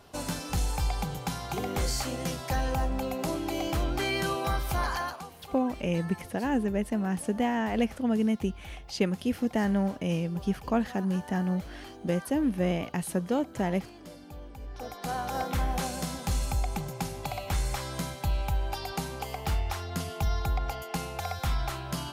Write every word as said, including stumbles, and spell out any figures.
פה בקצרה זה בעצם השדה האלקטרומגנטי שמקיף אותנו, מקיף כל אחד מאיתנו בעצם, והשדות האלקטרומגנטיים